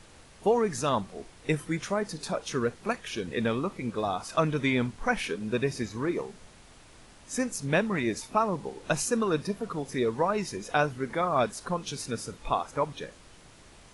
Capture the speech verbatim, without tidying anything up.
For example, if we try to touch a reflection in a looking glass under the impression that it is real. Since memory is fallible, a similar difficulty arises as regards consciousness of past objects.